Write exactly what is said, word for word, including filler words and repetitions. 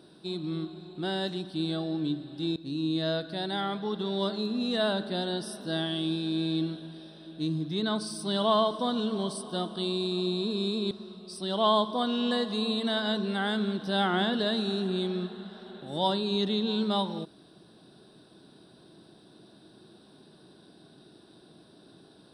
مالك يوم الدين إياك نعبد وإياك نستعين اهدنا الصراط المستقيم صراط الذين أنعمت عليهم غير المغضوب